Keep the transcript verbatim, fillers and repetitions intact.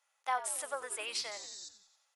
without civilization.